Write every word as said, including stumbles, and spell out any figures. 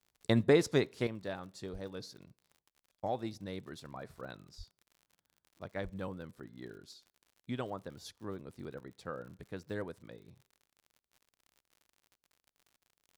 And basically it came down to, hey, listen, all these neighbors are my friends. Like, I've known them for years. You don't want them screwing with you at every turn because they're with me.